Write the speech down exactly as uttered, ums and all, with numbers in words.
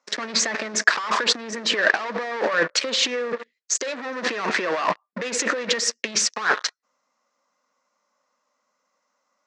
twenty seconds, cough or sneeze into your elbow or a tissue. Stay home if you don't feel well. Basically, just be smart.